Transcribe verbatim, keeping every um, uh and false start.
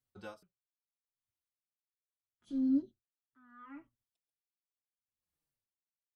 das G R